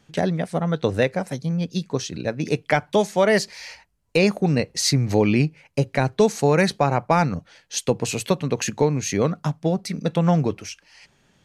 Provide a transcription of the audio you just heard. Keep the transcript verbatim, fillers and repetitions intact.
και άλλη μια φορά με το δέκα θα γίνει είκοσι. Δηλαδή εκατό φορές έχουν συμβολή, εκατό φορές παραπάνω στο ποσοστό των τοξικών ουσιών από ότι με τον όγκο τους.